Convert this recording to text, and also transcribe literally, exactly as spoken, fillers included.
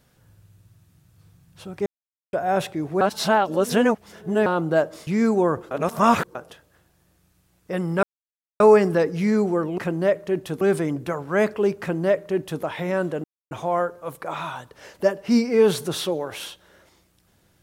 So again, to ask you, what's that? Listen, that you were an prophet, and knowing that you were connected to living, directly connected to the hand and heart of God, that He is the source.